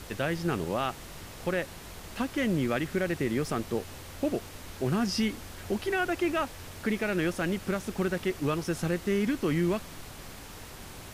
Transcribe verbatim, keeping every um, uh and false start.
で大事なのはこれ他県に割り振られている予算とほぼ同じ、沖縄だけが国からの予算にプラスこれだけ上乗せされているというわ